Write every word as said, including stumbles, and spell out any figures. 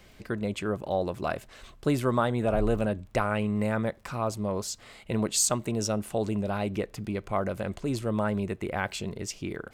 sacred nature of all of life. Please remind me that I live in a dynamic cosmos in which something is unfolding that I get to be a part of. And please remind me that the action is here.